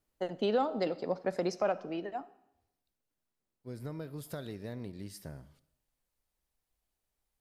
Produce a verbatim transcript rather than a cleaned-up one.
sentido de lo que vos preferís para tu vida? Pues no me gusta la idea nihilista.